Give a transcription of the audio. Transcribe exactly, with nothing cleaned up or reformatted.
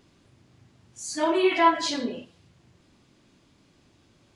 Snow meter down the chimney.